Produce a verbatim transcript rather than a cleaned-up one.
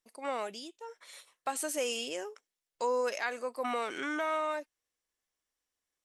como ahorita, pasa seguido, o algo como, no,